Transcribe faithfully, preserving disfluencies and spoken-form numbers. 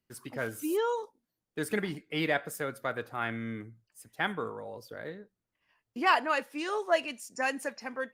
Just because I feel there's going to be eight episodes by the time September rolls, right? Yeah, no, I feel like it's done September